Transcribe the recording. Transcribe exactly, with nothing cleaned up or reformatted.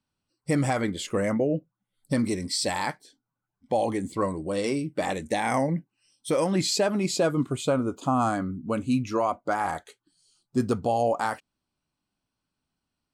him having to scramble, him getting sacked, ball getting thrown away, batted down. So only seventy-seven percent of the time when he dropped back did the ball actually